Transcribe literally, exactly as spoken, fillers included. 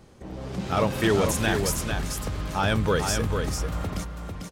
I don't fear what's next. I embrace it.